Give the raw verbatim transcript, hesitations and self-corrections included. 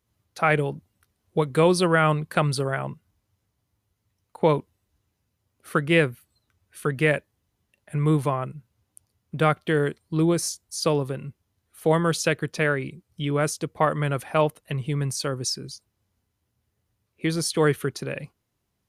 titled, "What Goes Around Comes Around." Quote, "Forgive, forget, and move on." Doctor Louis Sullivan, former Secretary, U S Department of Health and Human Services. Here's a story for today.